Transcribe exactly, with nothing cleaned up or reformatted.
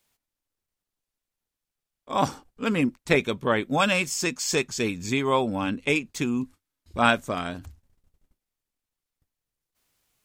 Oh, let me take a break. one eight six six, eight zero one, eight two five five.